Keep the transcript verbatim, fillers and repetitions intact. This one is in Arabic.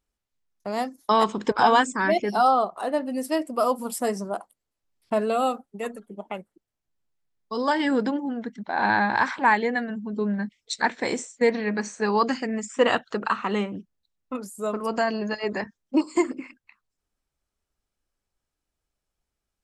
تمام. اه، فبتبقى انا بالنسبه واسعة لي كده. اه انا بالنسبه لي تبقى اوفر سايز بقى، فاللي هو بجد بتبقى حلوه. والله هدومهم بتبقى احلى علينا من هدومنا، مش عارفة ايه السر، بس واضح ان السرقة بتبقى حلال في بالظبط. الوضع اللي زي ده.